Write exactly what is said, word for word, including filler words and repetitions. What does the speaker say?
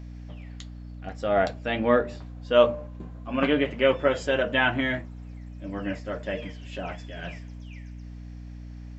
That's all right. Thing works. So I'm gonna go get the GoPro set up down here, and we're gonna start taking some shots, guys.